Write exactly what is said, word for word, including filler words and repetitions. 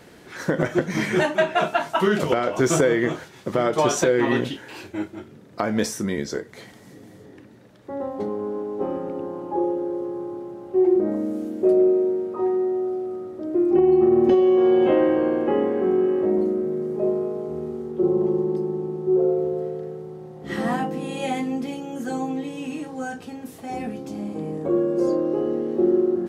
about to say, about to say, I miss the music. Happy endings only work in fairy tales.